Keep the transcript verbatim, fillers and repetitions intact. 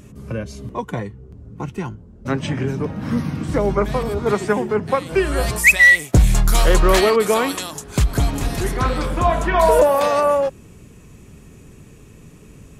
Adesso. Ok, partiamo. Non ci credo. Stiamo per fare vedere, stiamo per partire. Hey bro, where are we going? We're going to Tokyo! Oh!